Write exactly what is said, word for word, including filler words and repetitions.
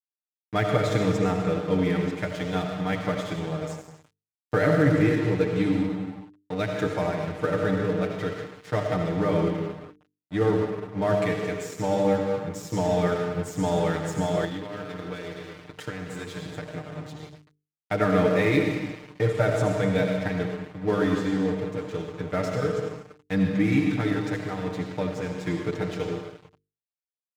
My question was not the O E Ms catching up. My question was, for every vehicle that you electrify and for every new electric truck on the road, your market gets smaller and smaller and smaller and smaller. You are, in a way, a transition technology. I don't know, A, if that's something that kind of worries you or potential investors, and B, how your technology plugs into potential